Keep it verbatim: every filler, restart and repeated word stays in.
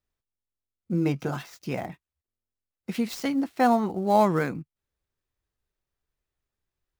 mid last year. If you've seen the film War Room,